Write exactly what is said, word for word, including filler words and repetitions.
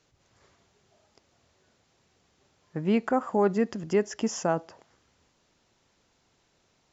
вика ходит в детский сад